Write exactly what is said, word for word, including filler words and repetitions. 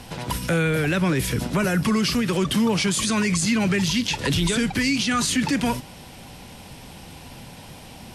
Euh, la bande F M. Voilà, le Polo Show est de retour. Je suis en exil en Belgique. Ce pays que j'ai insulté pendant...